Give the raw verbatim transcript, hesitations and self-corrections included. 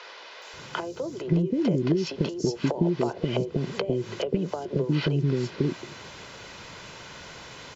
I don't believe that the city will fall apart and that everyone will flee.